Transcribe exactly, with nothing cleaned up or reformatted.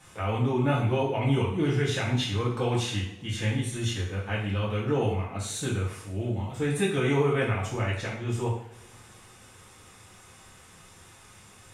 打温度，那很多网友又会想起，会勾起以前一直写的海底捞的肉麻式的服务啊，所以这个又会被拿出来讲，就是说，